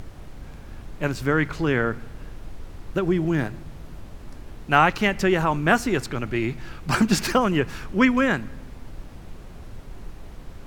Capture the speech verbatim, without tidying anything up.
And it's very clear that we win. Now, I can't tell you how messy it's going to be, but I'm just telling you, we win.